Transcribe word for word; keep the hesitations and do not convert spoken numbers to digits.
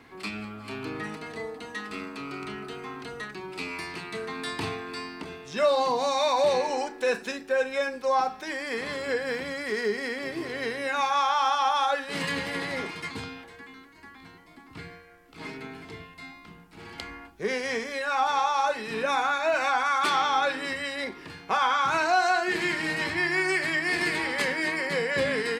Yo te estoy queriendo a ti, ay. Y ay, ay, ay, ay.